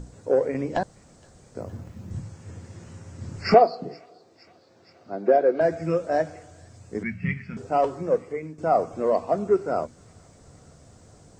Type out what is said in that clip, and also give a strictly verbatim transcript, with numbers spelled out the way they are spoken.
or any act of God. Trust me. And that imaginal act, if it takes a thousand or ten thousand or a hundred thousand,